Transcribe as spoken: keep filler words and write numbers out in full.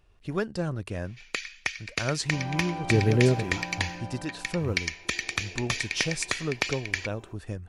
He went down again, and as he knew what he had to do, he did it thoroughly, and brought a chest full of gold out with him.